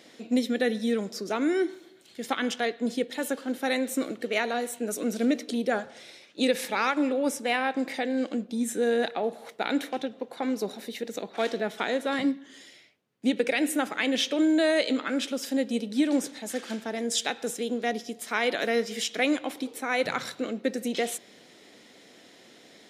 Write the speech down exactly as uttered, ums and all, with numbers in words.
nicht mit der Regierung zusammen. Wir veranstalten hier Pressekonferenzen und gewährleisten, dass unsere Mitglieder ihre Fragen loswerden können und diese auch beantwortet bekommen. So hoffe ich, wird es auch heute der Fall sein. Wir begrenzen auf eine Stunde. Im Anschluss findet die Regierungspressekonferenz statt. Deswegen werde ich die Zeit relativ streng auf die Zeit achten und bitte Sie deswegen